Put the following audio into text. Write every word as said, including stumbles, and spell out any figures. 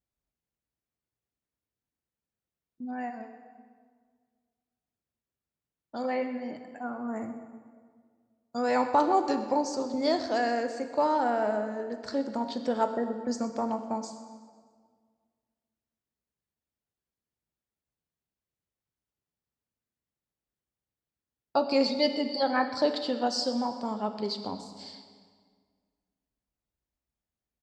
Ouais, ouais. Ouais, mais heu, ouais. Ouais, en parlant de bons souvenirs, heu, c'est quoi, heu, le truc dont tu te rappelles le plus dans ton enfance? OK, je vais te dire un truc, tu vas sûrement t'en rappeler, je pense.